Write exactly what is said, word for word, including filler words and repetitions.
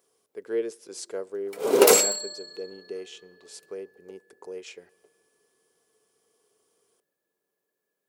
The greatest discovery was the methods of denudation displayed beneath the glacier.